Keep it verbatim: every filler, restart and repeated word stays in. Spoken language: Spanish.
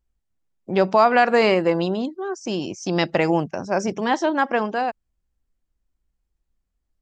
Yo puedo hablar de, de mí misma si, si me preguntas. O sea, si tú me haces una pregunta,